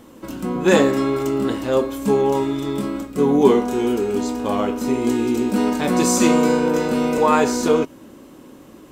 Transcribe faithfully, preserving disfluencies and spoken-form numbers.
then helped form the Workers' Party. Have to sing why so